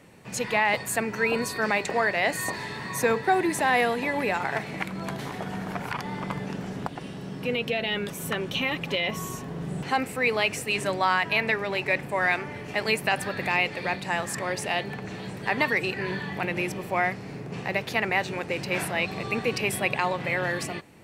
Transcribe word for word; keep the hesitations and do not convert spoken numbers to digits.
To get some greens for my tortoise. So produce aisle, here we are. Gonna get him some cactus. Humphrey likes these a lot and they're really good for him. At least that's what the guy at the reptile store said. I've never eaten one of these before. I can't imagine what they taste like. I think they taste like aloe vera or something.